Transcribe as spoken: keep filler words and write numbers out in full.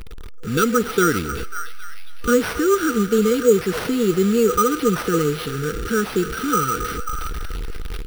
Number thirty. I still haven't been able to see the new art installation at Percy Park.